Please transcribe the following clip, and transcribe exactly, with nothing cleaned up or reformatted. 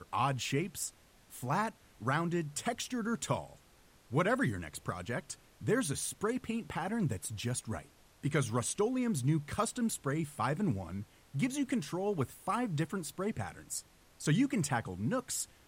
odd shapes, flat, rounded, textured, or tall. Whatever your next project, there's a spray paint pattern that's just right. Because Rust-Oleum's new Custom Spray five in one gives you control with five different spray patterns. So you can tackle nooks,